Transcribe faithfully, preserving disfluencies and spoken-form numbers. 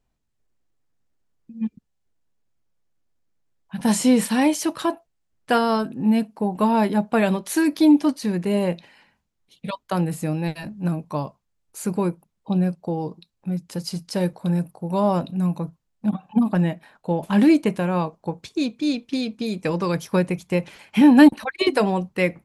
私、最初飼った猫が、やっぱりあの通勤途中で拾ったんですよね。なんか、すごい子猫、めっちゃちっちゃい子猫が、なんか、ななんかね、こう歩いてたら、こうピーピーピーピーって音が聞こえてきて、え、何鳥と思って、